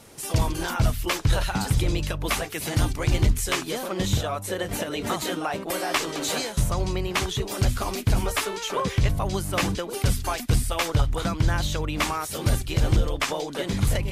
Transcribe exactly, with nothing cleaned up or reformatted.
So I'm not a fluke. Just give me a couple seconds and I'm bringing it to you. From the shawl to the telly, but you like what I do. Yeah. So many moves, you wanna call me Kama Sutra. If I was older, we could spike the soda. But I'm not Shorty Ma, so let's get a little bolder. Take